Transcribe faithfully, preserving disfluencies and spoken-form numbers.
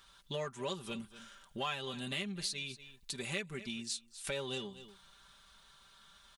Lord Ruthven, while on an embassy to the Hebrides, fell ill.